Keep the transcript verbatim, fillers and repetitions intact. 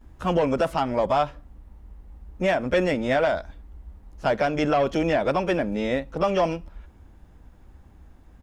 ข้างบนก็จะฟังเราปะเนี่ยมันเป็นอย่างนี้แหละสายการบินเราจูเนียร์ก็ต้องเป็นแบบนี้ก็ต้องยอม